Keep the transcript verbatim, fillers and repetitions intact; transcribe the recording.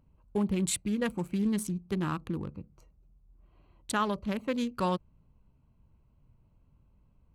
und haben das Spielen von vielen Seiten angeschaut. Charlotte Häfeli geht